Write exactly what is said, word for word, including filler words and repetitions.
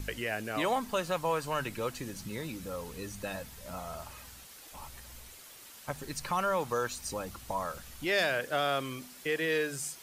But yeah, no. You know, one place I've always wanted to go to that's near you though is that. Uh, fuck. I, it's Conor Oberst's like bar. Yeah, um, it is.